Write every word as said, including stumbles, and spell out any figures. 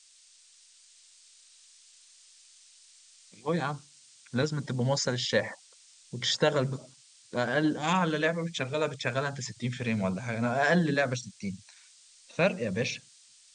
أهو يا عم، لازم تبقى موصل الشاحن وتشتغل ب... اقل اعلى لعبه بتشغلها بتشغلها انت ستين فريم ولا حاجه، انا اقل لعبه ستين. فرق يا باشا.